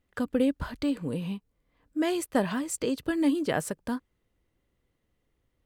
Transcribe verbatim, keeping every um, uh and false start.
کپڑے پھٹے ہوئے ہیں۔ میں اس طرح اسٹیج پر نہیں جا سکتا۔